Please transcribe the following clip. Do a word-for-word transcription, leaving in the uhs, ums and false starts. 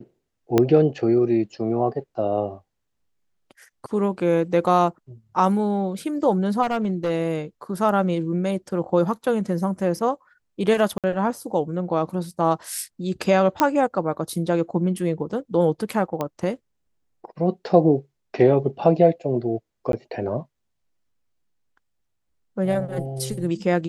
의견 조율이 중요하겠다. 그러게 내가 음, 아무 힘도 없는 사람인데 그 사람이 룸메이트로 거의 확정이 된 상태에서 이래라 저래라 할 수가 없는 거야. 그래서 나 이 계약을 파기할까 말까 진작에 고민 중이거든. 넌 어떻게 할 것 같아? 그렇다고 계약을 파기할 정도까지 되나? 왜냐면 어, 지금 이 계약이